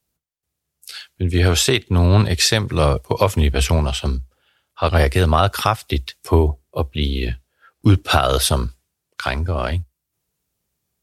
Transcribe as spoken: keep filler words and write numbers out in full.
Men vi har jo set nogle eksempler på offentlige personer, som har reageret meget kraftigt på at blive udpeget som krænkere, ikke?